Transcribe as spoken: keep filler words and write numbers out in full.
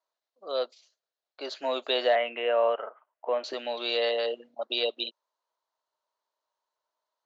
अ, किस मूवी पे जाएँगे और कौन-सी मूवी है अभी-अभी?